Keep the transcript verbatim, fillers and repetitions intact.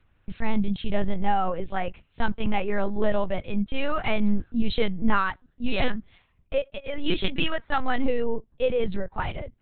friend and she doesn't know is like something that you're a little bit into, and you should not. You yeah. should. It, it, you should be with someone who it is requited.